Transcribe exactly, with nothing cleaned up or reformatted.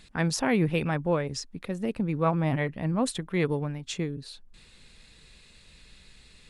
I'm sorry you hate my boys, because they can be well-mannered and most agreeable when they choose.